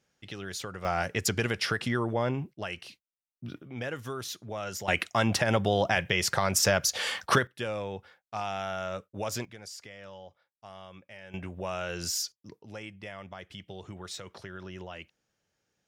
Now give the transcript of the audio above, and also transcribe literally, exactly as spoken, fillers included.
particular is sort of a, it's a bit of a trickier one. Like metaverse was like untenable at base concepts. Crypto uh, wasn't going to scale um, and was laid down by people who were so clearly like